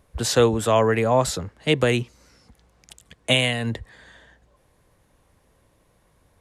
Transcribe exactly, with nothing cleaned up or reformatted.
the show was already awesome. Hey, buddy. And